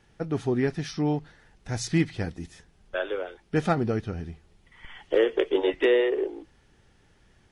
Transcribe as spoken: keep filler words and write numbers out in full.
دو فوریتش رو تصویب کردید. بله بله. بفهمید آقای طاهری. ببینید